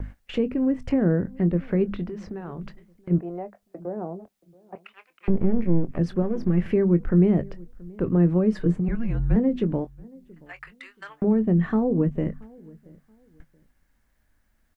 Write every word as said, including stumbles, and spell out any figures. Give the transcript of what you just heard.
Shaken with terror and afraid to dismount and be next to the ground, I called on Andrew as well as my fear would permit, but my voice was nearly unmanageable, and I could do little more than howl with it.